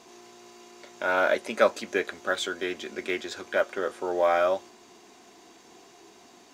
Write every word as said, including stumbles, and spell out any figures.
Uh, I think I'll keep the compressor gauge, the gauges hooked up to it for a while.